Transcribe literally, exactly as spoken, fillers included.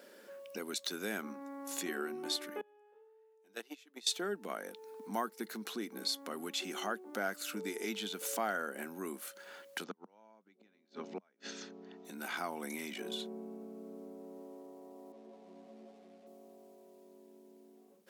that was to them fear and mystery. And that he should be stirred by it marked the completeness by which he harked back through the ages of fire and roof to the raw beginnings of life in the howling ages.